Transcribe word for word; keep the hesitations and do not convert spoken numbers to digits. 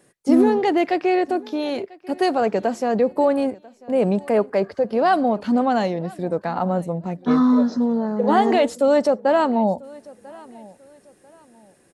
自分が出かけるとき、うん、例えばだけど私は旅行に、ね、みっかよっか行くときはもう頼まないようにするとか、アマゾンパッケージ。あ、そうだよね。万が一届いちゃったらもう